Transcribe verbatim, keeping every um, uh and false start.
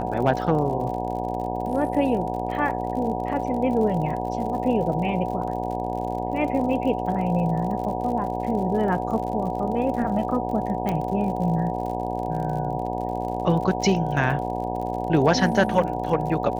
ไหมว่าเธอว่าเธออยู่ถ้าคือถ้าฉันได้ดูอย่างเงี้ยฉันว่าเธออยู่กับแม่ดีกว่าแม่เธอไม่ผิดอะไรเลยนะแล้วเขาก็รักเธอด้วยรักครอบครัวเขาไม่ได้ทำให้ครอบครัวเธอแตกแยกเลยนะอืมเออก็จริงนะหรือว่าฉันจะทนทนอยู่กับ